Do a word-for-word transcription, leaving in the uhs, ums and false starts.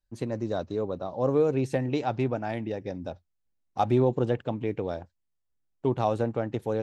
कौन सी नदी जाती है वो बता। और वो रिसेंटली अभी बना है इंडिया के अंदर, अभी वो प्रोजेक्ट कंप्लीट हुआ है टू थाउजेंड ट्वेंटी फोर